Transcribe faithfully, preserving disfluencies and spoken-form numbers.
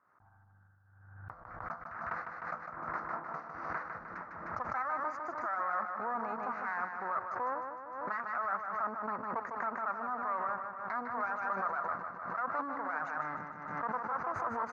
To follow this tutorial, you will need to have Warp Tool, macOS ten point six point seven Aurora, and GarageBand eleven. Open GarageBand. For the purpose of this